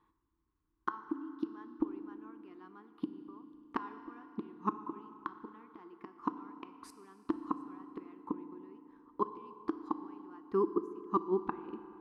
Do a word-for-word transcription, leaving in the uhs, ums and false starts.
আপুনি কিমান পৰিমাণৰ গেলামাল কিনিব তাৰ ওপৰত নিৰ্ভৰ কৰি আপোনাৰ তালিকাখনৰ এক চূড়ান্ত খচৰা তৈয়াৰ কৰিবলৈ অতিৰিক্ত সময় লোৱাটো উচিত হ'ব পাৰে।